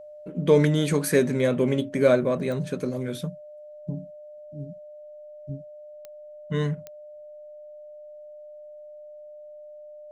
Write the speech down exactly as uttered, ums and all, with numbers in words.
Dominik'i çok sevdim ya. Dominik'ti galiba adı, yanlış hatırlamıyorsam. Hı.